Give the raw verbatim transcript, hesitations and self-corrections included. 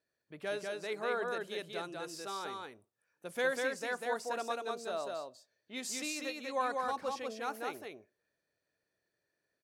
because, because they, heard they heard that he had, that he had done, done this sign. sign. The Pharisees, the Pharisees therefore, therefore said among themselves, themselves, You see, you see that you are accomplishing, accomplishing nothing. nothing.